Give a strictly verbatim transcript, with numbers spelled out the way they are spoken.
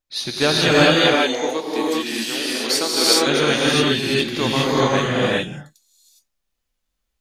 Ce dernier règne provoque des divisions au sein de la majorité des victorins romains.